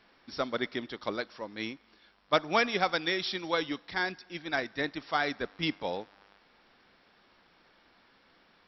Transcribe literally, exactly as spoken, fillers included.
somebody came to collect from me. But when you have a nation where you can't even identify the people,